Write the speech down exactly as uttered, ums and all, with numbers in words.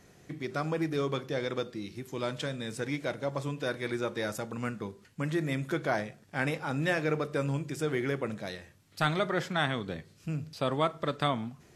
पितांबरी देवभक्ती अगरबत्ती ही फुलांच्या नैसर्गिक अर्कापासून तयार केली जाते असं आपण म्हणतो, म्हणजे नेमकं काय आणि अन्य अगरबत्त्यांहून तिचं वेगळेपण काय आहे? चांगला प्रश्न आहे उदय. सर्वात प्रथम